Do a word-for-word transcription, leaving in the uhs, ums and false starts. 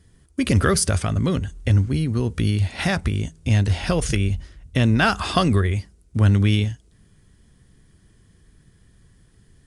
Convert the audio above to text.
We can grow stuff on the moon, and we will be happy and healthy and not hungry when we